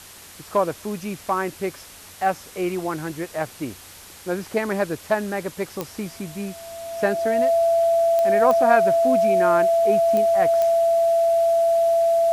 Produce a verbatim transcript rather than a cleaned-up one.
It's called a Fuji FinePix S eighty-one hundred F D. Now this camera has a ten megapixel C C D sensor in it, and it also has a Fujinon eighteen X